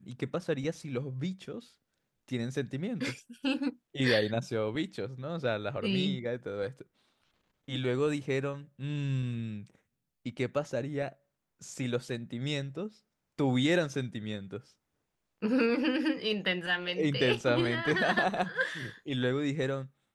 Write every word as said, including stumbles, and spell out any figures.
¿Y qué pasaría si los bichos tienen sentimientos? Y de ahí nació bichos, ¿no? O sea, las Sí. hormigas y todo esto. Y luego dijeron, "Mm, ¿y qué pasaría si los sentimientos tuvieran sentimientos? Intensamente. Intensamente. Y luego dijeron,